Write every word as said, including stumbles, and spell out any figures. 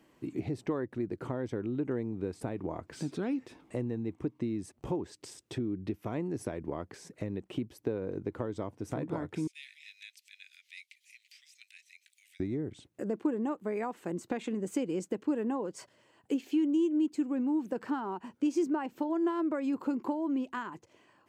Historically, the cars are littering the sidewalks. That's right. And then they put these posts to define the sidewalks, and it keeps the, the cars off the sidewalks. And that's been a big improvement, I think, over the years. They put a note very often, especially in the cities, they put a note. If you need me to remove the car, this is my phone number, you can call me at.